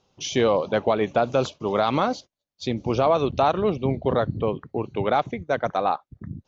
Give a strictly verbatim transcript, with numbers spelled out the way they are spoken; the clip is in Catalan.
funció de qualitat dels programes, s'imposava dotar-los d'un corrector ortogràfic de català.